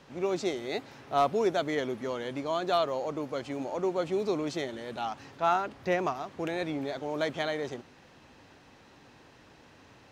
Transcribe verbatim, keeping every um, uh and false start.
ပြီးလို့ရှိရင်အာပိုးတွေတက်ပေးရလို့ပြောတယ်ဒီကောင်ကကြတော့ auto perfume auto perfume ဆိုလို့ရှိရင်လည်းဒါကားထဲမှာပိုးနေတဲ့ဒီနဲ့အကုန်လုံးလိုက်ဖြန်းလိုက်တဲ့အချိန်